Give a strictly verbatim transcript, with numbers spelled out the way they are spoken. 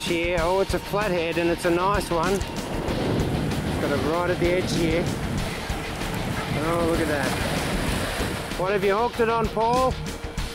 Here, oh, it's a flathead and it's a nice one. Got it right at the edge here. Oh, look at that. What have you hooked it on, Paul?